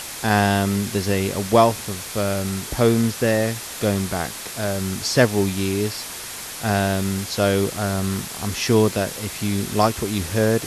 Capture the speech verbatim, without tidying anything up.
Um, there's a, a wealth of um, poems there going back um, several years. Um, so um, I'm sure that if you liked what you heard,